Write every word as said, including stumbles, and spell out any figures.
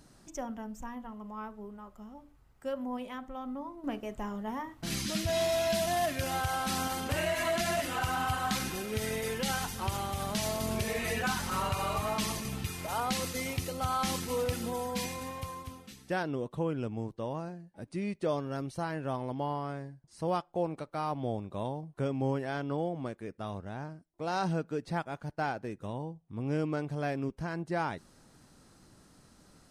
chọn làm sai rằng là mọi vụ nó có cơ môi áp lo nuông mấy cái tàu ra cha nụ khôi là mù tối chứ chọn làm sai rằng là mọi xóa con ca cao mồn có cơ môi áp nuông mấy cái tàu ra lá hơi cơ chắc ác tạ thì có mà ngư mang khai nụ than chạy